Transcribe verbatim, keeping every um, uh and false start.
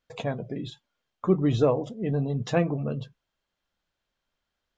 canopies could result in an entanglement